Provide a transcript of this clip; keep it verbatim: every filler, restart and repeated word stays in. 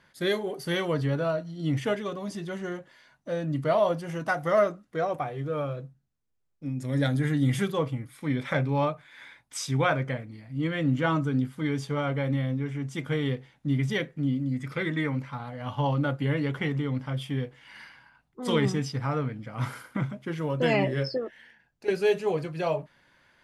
所以我所以我觉得影射这个东西就是，呃，你不要就是大不要不要把一个，嗯，怎么讲，就是影视作品赋予太多奇怪的概念，因为你这样子你赋予奇怪的概念，就是既可以你借你你可以利用它，然后那别人也可以利用它去做一些嗯，其他的文章，这是我对对，于是，对，所以这我就比较。